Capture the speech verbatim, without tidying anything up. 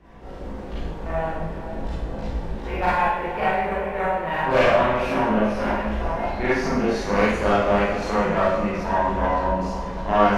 Here's some destroyed stuff like destroyed balconies, fallen walls, all that